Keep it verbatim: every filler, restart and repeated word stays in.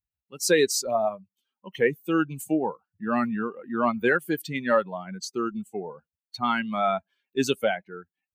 Let's say it's, uh, okay, third and four. You're on your you're on their fifteen-yard line. It's third and four. Time uh, is a factor.